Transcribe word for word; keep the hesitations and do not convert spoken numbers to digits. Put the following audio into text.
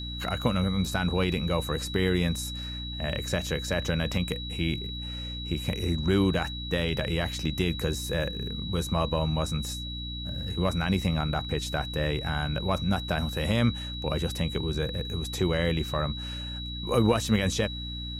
I couldn't understand why he didn't go for experience, etc, uh, et cetera. And I think he he he ruled that day that he actually did, because uh, Will Smallbone wasn't uh, he wasn't anything on that pitch that day, and it wasn't not down to him, but I just think it was a, it was too early for him. I watched him against Sheffield.